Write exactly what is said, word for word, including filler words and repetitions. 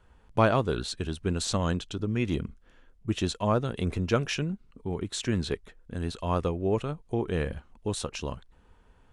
By others it has been assigned to the medium, which is either in conjunction or extrinsic, and is either water or air or such like.